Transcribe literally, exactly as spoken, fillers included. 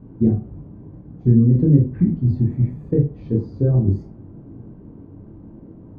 Bien. Je ne m'étonnais plus qu'il se fût fait chasseur de